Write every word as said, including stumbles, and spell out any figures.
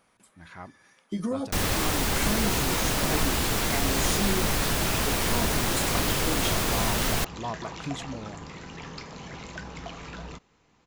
นะครับ He grew up around kindness and received the confidence of รอบละครึ่งชั่วโมง